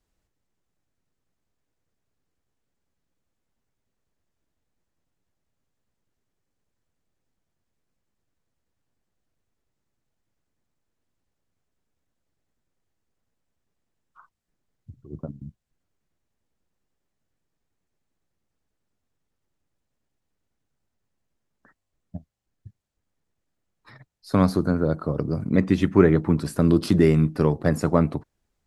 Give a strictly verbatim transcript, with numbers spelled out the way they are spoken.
Assolutamente. Sono assolutamente d'accordo. Mettici pure che appunto standoci dentro, pensa quanto